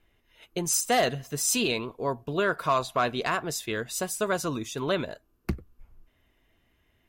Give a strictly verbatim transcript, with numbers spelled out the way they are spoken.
Instead, the seeing, or blur caused by the atmosphere, sets the resolution limit.